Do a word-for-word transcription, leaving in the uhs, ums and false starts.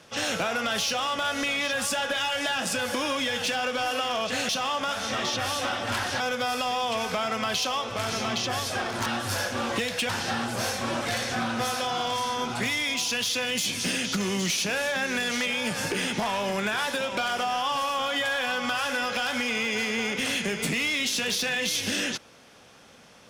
من شامم میرسد هر لحظه بوی کربلا، شامم کربلا بر مشام بر مشام یک کربلا پیشش گوشه نمی ماند برای من غمی پیشش